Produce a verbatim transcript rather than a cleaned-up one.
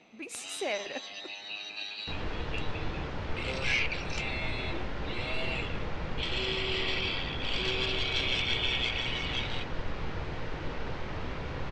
Bem sincera.